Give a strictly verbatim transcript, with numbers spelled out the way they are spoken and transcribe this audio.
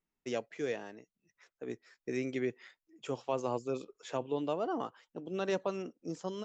yapıyor yani. Tabii dediğin gibi çok fazla hazır şablon da var ama ya bunları yapan insanlar